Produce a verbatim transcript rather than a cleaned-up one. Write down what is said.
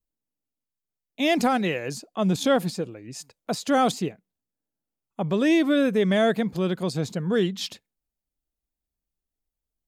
Anton is, on the surface at least, a Straussian, a believer that the American political system reached,